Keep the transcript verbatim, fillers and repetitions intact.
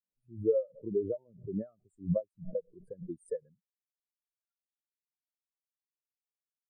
за продължаване на промяната с двадесет и пет процента и седем процента.